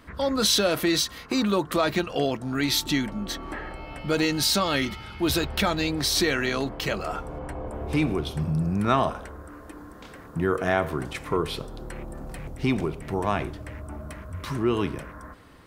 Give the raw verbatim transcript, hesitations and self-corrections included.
On the surface, he looked like an ordinary student, but inside was a cunning serial killer. He was not your average person. He was bright, brilliant,